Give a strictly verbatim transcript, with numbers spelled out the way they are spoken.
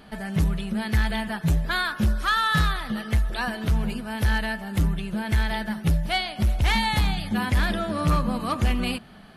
ನೋಡಿವ ನಾರದ ಹಾ ಹಾ ನನ್ನ ನೋಡಿವ ನಾರದ ನೋಡಿವ ನಾರದ ಹೇ ಹೇ ಗಾನಾರೋ ಗಣ್ಣೆ